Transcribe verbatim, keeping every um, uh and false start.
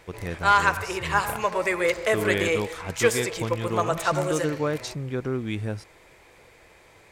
I have to eat half my body weight every day just to keep up with my metabolism. 친구들과의 친교를 위해서